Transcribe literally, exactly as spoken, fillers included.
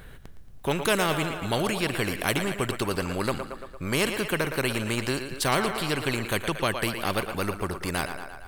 கொங்கனாவின் மௌரியர்களை அடிமைப்படுத்துவதன் மூலம் மேற்கு கடற்கரையின் மீது சாளுக்கியர்களின் கட்டுப்பாட்டை அவர் வலுப்படுத்தினார்.